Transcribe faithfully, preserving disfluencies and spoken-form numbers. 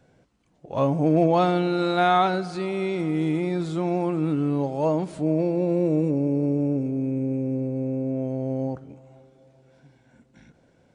وهو العزيز الغفور.